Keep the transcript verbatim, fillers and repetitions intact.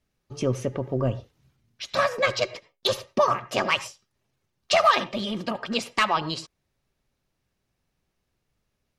возмутился попугай. Что значит испортилась? Чего это ей вдруг ни с того ни с